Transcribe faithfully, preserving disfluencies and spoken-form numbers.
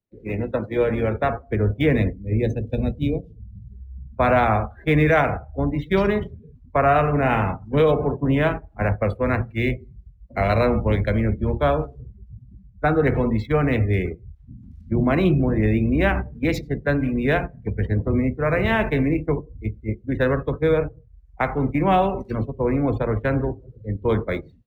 quienes no están privados de libertad, pero tienen medidas alternativas, para generar condiciones para darle una nueva oportunidad a las personas que agarraron por el camino equivocado, dándoles condiciones de, de humanismo y de dignidad, y ese es el plan de dignidad que presentó el ministro Larrañaga, que el ministro este, Luis Alberto Heber ha continuado y que nosotros venimos desarrollando en todo el país.